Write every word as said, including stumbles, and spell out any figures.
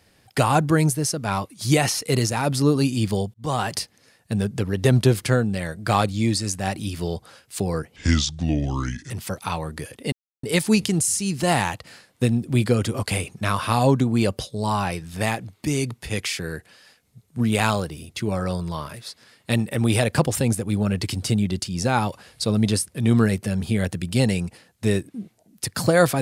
God brings this about. Yes, it is absolutely evil, but, and the, the redemptive turn there, God uses that evil for his glory and for our good. And if we can see that, then we go to, okay, now how do we apply that big picture reality to our own lives? And, and we had a couple things that we wanted to continue to tease out. So let me just enumerate them here at the beginning. The, to clarify